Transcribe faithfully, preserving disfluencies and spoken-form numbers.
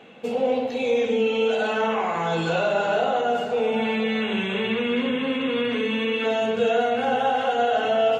الأعلى ثم دنا